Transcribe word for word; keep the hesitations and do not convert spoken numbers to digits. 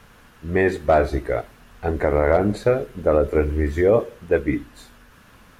Més bàsica, encarregant-se de la transmissió de bits.